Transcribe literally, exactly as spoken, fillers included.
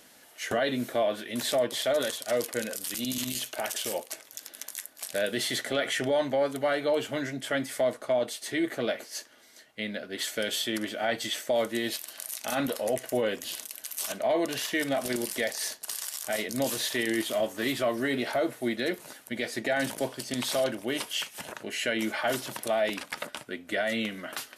trading cards inside. So let's open these packs up. Uh, this is collection one, by the way, guys. one hundred twenty-five cards to collect in this first series, ages five years and upwards. And I would assume that we would get a, another series of these. I really hope we do. We get a games booklet inside, which will show you how to play the game.